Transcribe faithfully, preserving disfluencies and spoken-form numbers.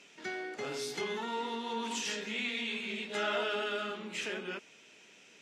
از دور چه دیدم که